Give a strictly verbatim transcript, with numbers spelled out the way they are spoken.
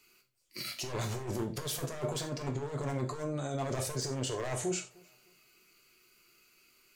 Κύριε Λαβρίδου, πρόσφατα ακούσαμε τον Υπουργό Οικονομικών να μεταφέρει στους δημοσιογράφους